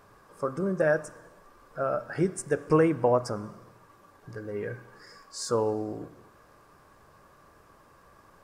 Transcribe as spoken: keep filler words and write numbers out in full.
For doing that, uh, hit the play button in the layer. So